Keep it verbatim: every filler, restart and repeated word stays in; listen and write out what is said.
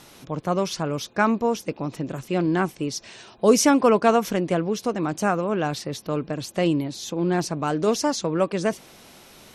portados a los campos de concentración nazis. Hoy se han colocado frente al busto de Machado las Stolpersteines, unas baldosas o bloques de